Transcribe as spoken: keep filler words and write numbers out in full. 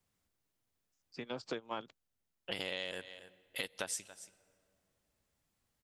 si no estoy mal. Eh, esta sí.